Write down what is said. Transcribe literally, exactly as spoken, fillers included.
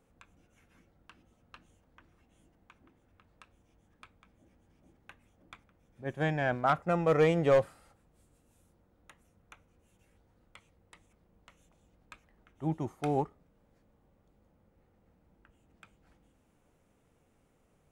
between a Mach number range of two to four